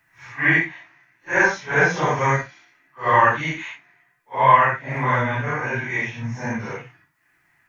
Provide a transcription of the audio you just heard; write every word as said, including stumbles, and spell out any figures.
free test west of the Cardiff Park Environmental Education Centre.